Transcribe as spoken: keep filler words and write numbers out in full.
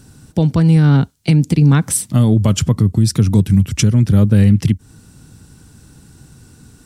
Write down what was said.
помпания Ем три Max. А, обаче пък ако искаш готиното черно, трябва да е Ем три